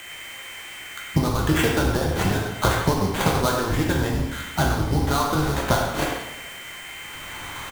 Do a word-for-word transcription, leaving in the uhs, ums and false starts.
La mateixa tendència es pot observar lleugerament en alguns altres estats.